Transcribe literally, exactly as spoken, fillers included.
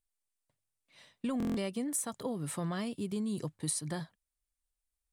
Lungelegen satt overfor meg i de nyoppussede